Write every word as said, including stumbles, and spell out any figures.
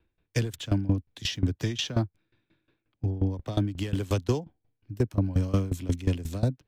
אלף תשע מאות תשעים ותשע, הוא הפעם הגיע לבדו, מדי פעם הוא היה אוהב להגיע לבד,